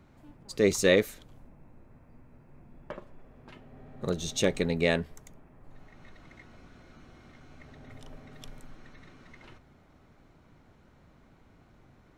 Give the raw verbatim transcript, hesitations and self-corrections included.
Stay safe. I'll just check in again.